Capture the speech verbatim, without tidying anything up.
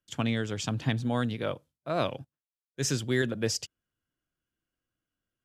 twenty years or sometimes more, and you go, oh, this is weird that this team